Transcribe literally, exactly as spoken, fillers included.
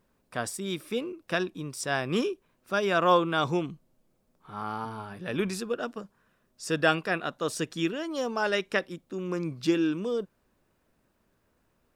kasifin kal insani fayarawnahum. Ha, lalu disebut apa? Sedangkan atau sekiranya malaikat itu menjelma